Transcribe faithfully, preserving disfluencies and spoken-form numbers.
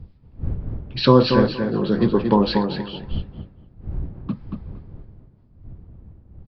Besides that, there was a heap of bicycles.